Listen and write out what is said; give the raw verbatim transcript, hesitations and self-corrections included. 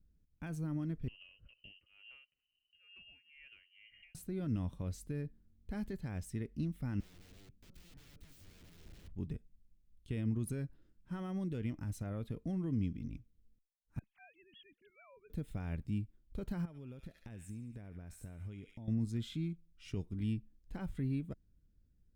از زمان پیدایش خواسته یا ناخواسته تحت تأثیر این فن بوده که امروزه هممون داریم اثرات اون رو میبینیم. از فردی تا تحولات عظیم در بسترهای آموزشی، شغلی، تفریحی و